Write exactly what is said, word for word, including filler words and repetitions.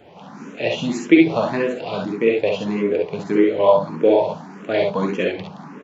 As she speaks, her hands are displayed fashioning the pastry on a ball of pineapple jam.